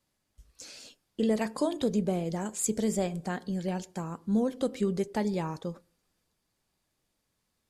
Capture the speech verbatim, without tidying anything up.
Il racconto di Beda si presenta in realtà molto più dettagliato.